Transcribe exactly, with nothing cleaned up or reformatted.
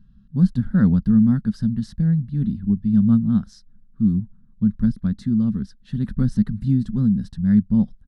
was to her what the remark of some despairing beauty who would be among us, who, when pressed by two lovers, should express a confused willingness to marry both.